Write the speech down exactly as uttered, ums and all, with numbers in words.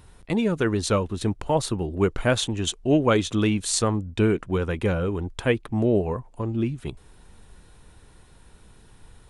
Any other result is impossible where passengers always leave some dirt where they go and take more on leaving.